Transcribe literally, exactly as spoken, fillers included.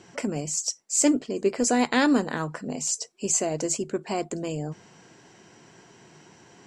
Alchemist, simply because I am an alchemist, he said as he prepared the meal.